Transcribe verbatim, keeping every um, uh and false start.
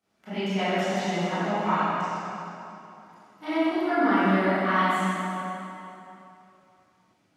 putting together such an incredible product. And a quick reminder, as